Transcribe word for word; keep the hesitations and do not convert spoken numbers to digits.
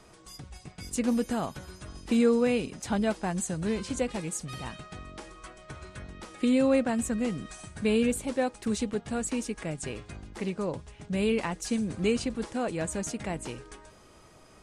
지금부터 브이오에이 저녁 방송을 시작하겠습니다. 브이오에이 방송은 매일 새벽 두 시부터 세 시까지, 그리고 매일 아침 네 시부터 여섯 시까지